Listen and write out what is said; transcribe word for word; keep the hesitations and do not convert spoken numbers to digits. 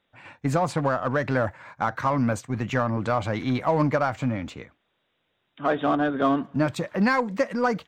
He's also a regular uh, columnist with the journal dot I E. Owen, good afternoon to you. Hi, Sean. How's it going? Now, to, now th- like,